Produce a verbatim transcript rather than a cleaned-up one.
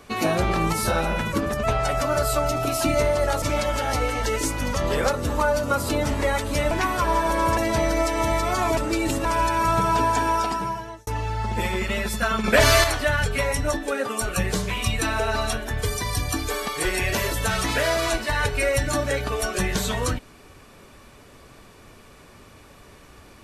Ay, corazón, quisieras que eres tú, llevar tu alma siempre aquí en la misma. Eres tan bella que no puedo respirar. Eres tan bella que no dejo de soñar.